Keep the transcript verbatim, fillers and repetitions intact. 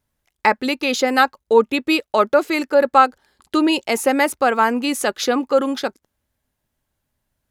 ऍप्लिकेशनाक OTP autofill करपाक तुमी SMS परवानगी सक्षम करूंक शकता.